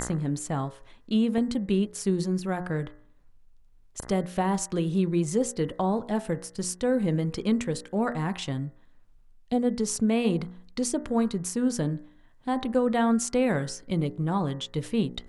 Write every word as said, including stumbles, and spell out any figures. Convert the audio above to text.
himself even to beat Susan's record. Steadfastly he resisted all efforts to stir him into interest or action, and a dismayed, disappointed Susan had to go downstairs in acknowledged defeat.